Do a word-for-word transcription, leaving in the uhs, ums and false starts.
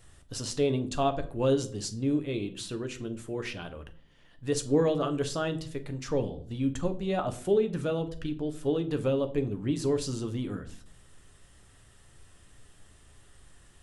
The sustaining topic was this new age Sir Richmond foreshadowed. This world under scientific control, the utopia of fully developed people fully developing the resources of the earth.